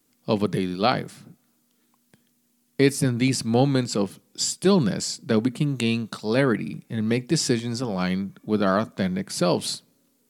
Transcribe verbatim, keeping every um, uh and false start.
of a daily life. It's in these moments of stillness that we can gain clarity and make decisions aligned with our authentic selves.